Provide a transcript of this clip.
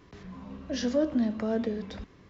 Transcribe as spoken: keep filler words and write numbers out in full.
животные падают